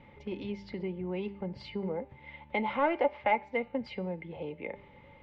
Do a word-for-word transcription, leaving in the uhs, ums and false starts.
T Es to the U A E consumer and how it affects their consumer behavior.